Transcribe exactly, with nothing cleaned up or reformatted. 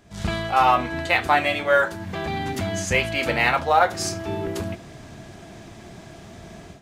Um, can't find anywhere safety banana plugs.